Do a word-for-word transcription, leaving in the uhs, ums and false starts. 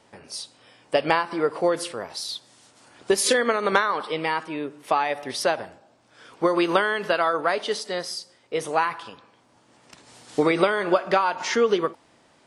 that Matthew records for us. The Sermon on the Mount in Matthew five through seven, where we learned that our righteousness is lacking, where we learn what God truly requires.